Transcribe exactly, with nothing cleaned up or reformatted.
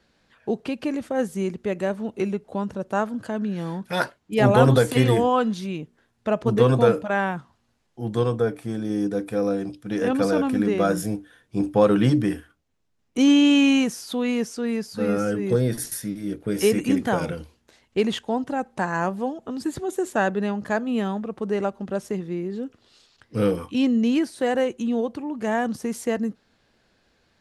O que que ele fazia? Ele pegava, um- ele contratava um caminhão, Ah, ia o lá dono não sei daquele, onde para o poder dono da, comprar. o dono daquele, daquela, empre- Eu não sei o aquela, nome aquele dele. barzinho Empório Liber. Isso, isso, isso, Ah, isso, eu isso. conhecia, conhecia Ele, aquele então, cara. eles contratavam, eu não sei se você sabe, né, um caminhão para poder ir lá comprar cerveja. Ah, E nisso era em outro lugar, não sei se era em